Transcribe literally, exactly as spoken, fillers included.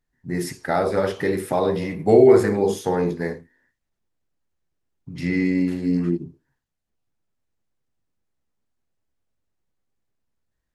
Nesse caso, eu acho que ele fala de boas emoções, né? De